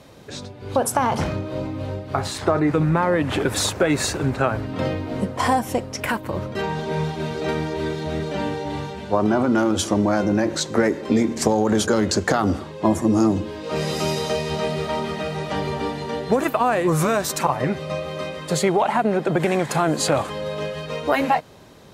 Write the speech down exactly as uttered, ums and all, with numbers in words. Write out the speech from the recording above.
What's that? I study the marriage of space and time. The perfect couple. One never knows from where the next great leap forward is going to come, or from whom. What if I reverse time to see what happened at the beginning of time itself? Going back